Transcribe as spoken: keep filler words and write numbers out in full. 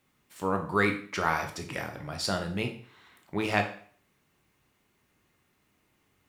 for a great drive together, my son and me. We had